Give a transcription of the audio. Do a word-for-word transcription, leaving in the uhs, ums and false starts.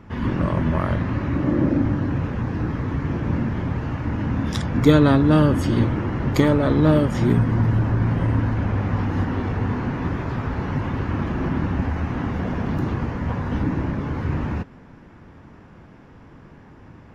Oh my. Girl, I love you. Girl, I love you.